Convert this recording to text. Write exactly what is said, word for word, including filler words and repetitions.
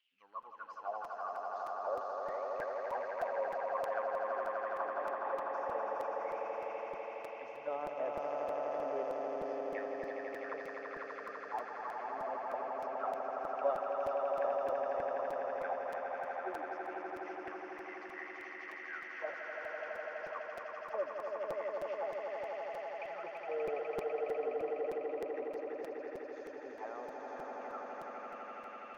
The levels themselves it's not as